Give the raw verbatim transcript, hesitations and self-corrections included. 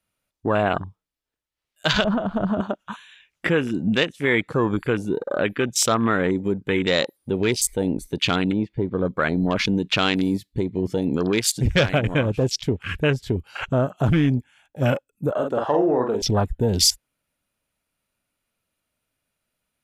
Wow. Because that's very cool. Because a good summary would be that the West thinks the Chinese people are brainwashed, and the Chinese people think the West is brainwashed. Yeah, yeah, that's true. That's true. Uh, I mean, uh, the the whole world is like this.